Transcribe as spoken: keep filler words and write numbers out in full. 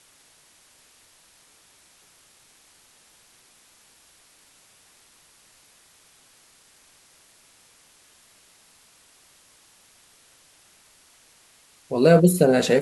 والله بص انا شايف